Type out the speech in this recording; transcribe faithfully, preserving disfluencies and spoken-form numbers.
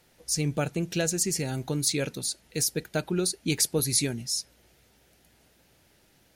Se imparten clases y se dan conciertos, espectáculos y exposiciones.